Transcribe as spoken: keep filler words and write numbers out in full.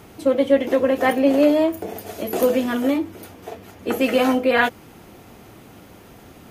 छोटे छोटे टुकड़े कर लिए हैं। इसको भी हमने इसी गेहूं के आटे